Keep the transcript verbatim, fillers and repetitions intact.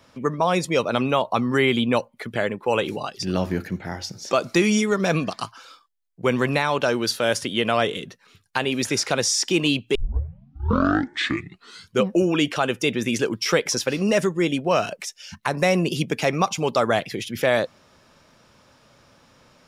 Reminds me of, and I'm not, I'm really not comparing him quality-wise. Love your comparisons. But do you remember when Ronaldo was first at United and he was this kind of skinny big action that yeah. all he kind of did was these little tricks and stuff, and it never really worked. And then he became much more direct, which, to be fair,